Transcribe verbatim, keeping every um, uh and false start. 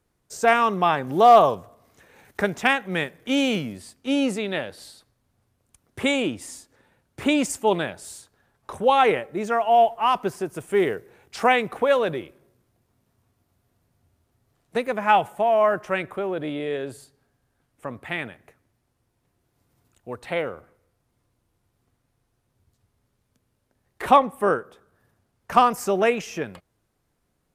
sound mind, love, contentment, ease, easiness, peace, peacefulness, quiet. These are all opposites of fear. Tranquility. Think of how far tranquility is from panic or terror. Comfort, consolation,